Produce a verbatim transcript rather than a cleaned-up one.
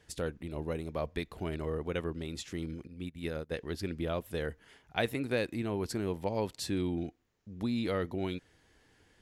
start, you know, writing about Bitcoin or whatever mainstream media that is going to be out there. I think that, you know, it's going to evolve to, we are going